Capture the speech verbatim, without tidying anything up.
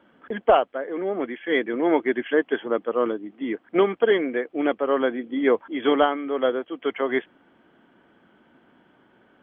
Il Papa è un uomo di fede, un uomo che riflette sulla parola di Dio. Non prende una parola di Dio isolandola da tutto ciò che